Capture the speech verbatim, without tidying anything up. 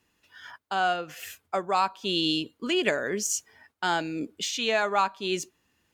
of Iraqi leaders, um, Shia Iraqis,